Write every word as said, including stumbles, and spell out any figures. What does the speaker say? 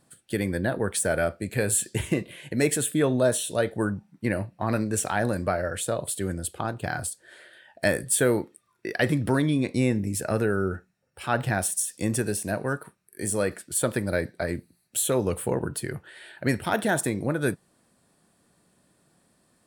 getting the network set up, because it, it makes us feel less like we're, you know, on this island by ourselves doing this podcast. Uh, so I think bringing in these other podcasts into this network is like something that I, I so look forward to. I mean, podcasting, one of the